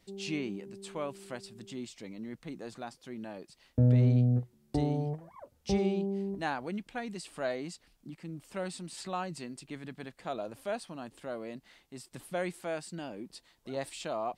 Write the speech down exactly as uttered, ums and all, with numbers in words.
G at the twelfth fret of the G string, and you repeat those last three notes. B, D, G. Now, when you play this phrase, you can throw some slides in to give it a bit of colour. The first one I'd throw in is the very first note, the F sharp,